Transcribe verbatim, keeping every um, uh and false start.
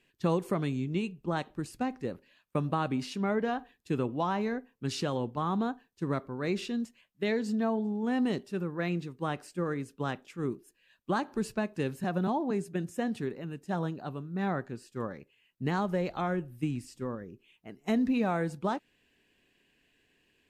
told from a unique Black perspective. From Bobby Shmurda to The Wire, Michelle Obama to reparations, there's no limit to the range of Black stories, Black truths. Black perspectives haven't always been centered in the telling of America's story. Now they are the story. And N P R's Black